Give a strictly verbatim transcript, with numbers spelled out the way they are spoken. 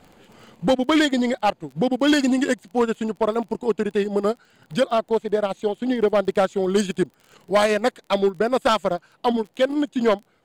boobu ba léegi ñu ngi artu boobu ba léegi ñu ngi exposer suñu problème pour que autorités yi mën a jël en considération suñuy revendication légitime waaye nag amul benn saafara amul kenn ci ñoom